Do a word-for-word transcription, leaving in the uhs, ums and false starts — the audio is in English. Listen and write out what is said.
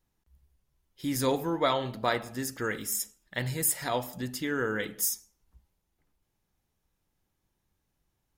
He is overwhelmed by the disgrace, and his health deteriorates.